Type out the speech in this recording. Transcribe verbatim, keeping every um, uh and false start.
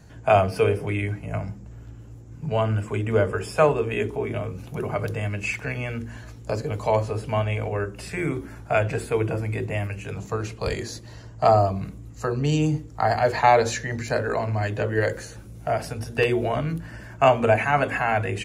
Um, so if we, you know, one, if we do ever sell the vehicle, you know, we don't have a damaged screen, that's going to cost us money. Or two, uh, just so it doesn't get damaged in the first place. Um, for me, I, I've had a screen protector on my W R X uh, since day one, um, but I haven't had a